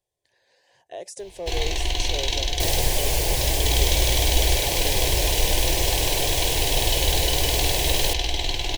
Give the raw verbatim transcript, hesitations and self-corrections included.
Extant photos show that